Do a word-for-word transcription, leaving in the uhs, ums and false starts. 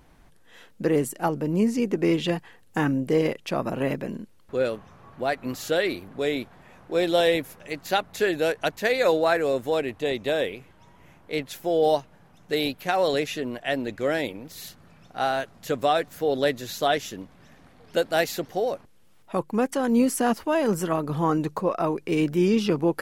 Brez Albanese dibêje em dê çavarêbin. Well, wait and see. We we leave. It's up to the. I tell you a way to avoid a D D. It's for the coalition and the Greens uh, to vote for legislation that they support. حکومت نیو ساوت ویلز را گهاند که او ایدی جبو